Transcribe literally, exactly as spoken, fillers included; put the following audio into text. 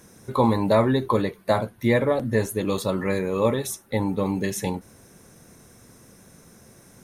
Es recomendable colectar tierra desde los alrededores en donde se encuentre.